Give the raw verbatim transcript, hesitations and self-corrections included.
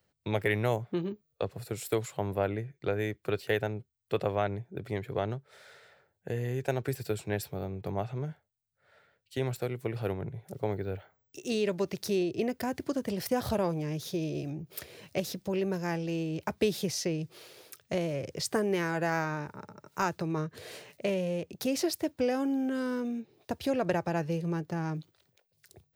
μακρινό mm-hmm. από αυτούς τους στόχους που είχαμε βάλει. Δηλαδή η πρωτιά ήταν το ταβάνι, δεν πήγαινε πιο πάνω. Ε, ήταν απίστευτο συναίσθημα όταν το μάθαμε και είμαστε όλοι πολύ χαρούμενοι, ακόμα και τώρα. Η ρομποτική είναι κάτι που τα τελευταία χρόνια έχει, έχει πολύ μεγάλη απήχηση ε, στα νεαρά άτομα ε, και είσαστε πλέον ε, τα πιο λαμπρά παραδείγματα